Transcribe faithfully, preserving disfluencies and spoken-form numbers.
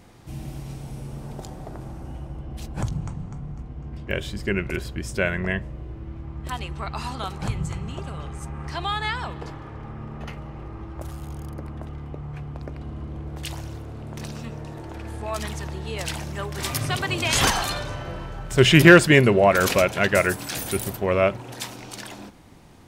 Yeah, she's gonna just be standing there. Honey, we're all on pins and needles. Come on out. Performance of the year. Nobody. Somebody there. So she hears me in the water, but I got her just before that.